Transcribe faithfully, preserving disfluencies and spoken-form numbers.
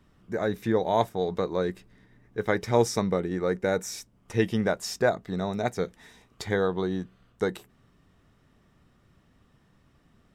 I feel awful, but like if I tell somebody, like that's taking that step, you know, and that's a terribly like